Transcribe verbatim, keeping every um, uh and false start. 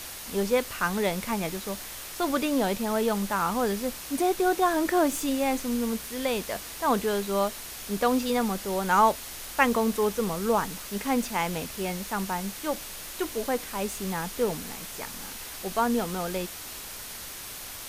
有些旁人看起来就说说不定有一天会用到，或者是你直接丢掉很可惜耶，什么什么之类的。但我觉得说你东西那么多，然后办公桌这么乱，你看起来每天上班就就不会开心啊，对我们来讲啊，我不知道你有没有类似